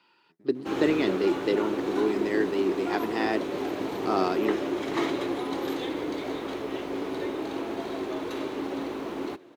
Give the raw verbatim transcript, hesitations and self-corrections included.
But then again, they they don't go in there, they they haven't had, uh, you know